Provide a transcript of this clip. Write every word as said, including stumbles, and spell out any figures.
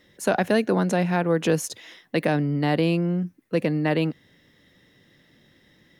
So I feel like the ones I had were just like a netting, like a netting